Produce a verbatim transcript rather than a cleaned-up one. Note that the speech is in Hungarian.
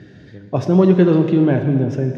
Azt nem mondjuk, hogy azon kívül mehet minden szerint.